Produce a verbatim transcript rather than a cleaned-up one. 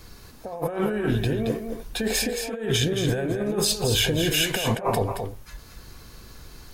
Aɣbalu yeldin, tikti ara yeǧǧen imdanen ad sqedcen ifecka n baṭel.